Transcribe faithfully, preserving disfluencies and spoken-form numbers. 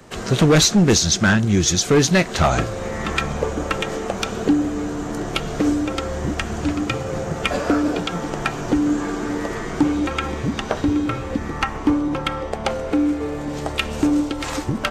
that a Western businessman uses for his necktie.